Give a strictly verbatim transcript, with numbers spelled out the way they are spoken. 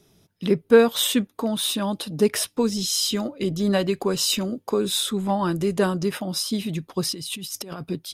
Les peurs subconscientes d'exposition et d'inadéquation causent souvent un dédain défensif du processus thérapeutique.